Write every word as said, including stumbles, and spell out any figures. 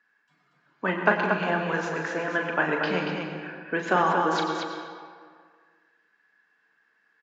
When Buckingham was examined by the king, Ruthal was